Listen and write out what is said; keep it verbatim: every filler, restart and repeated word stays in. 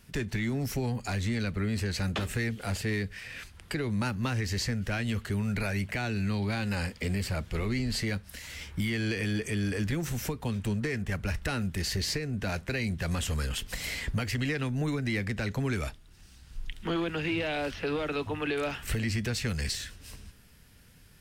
Este triunfo allí en la provincia de Santa Fe hace, creo, más, más de sesenta años que un radical no gana en esa provincia, y el, el, el, el triunfo fue contundente, aplastante, sesenta a treinta más o menos. Maximiliano, muy buen día, ¿qué tal? ¿Cómo le va? Muy buenos días, Eduardo, ¿cómo le va? Felicitaciones.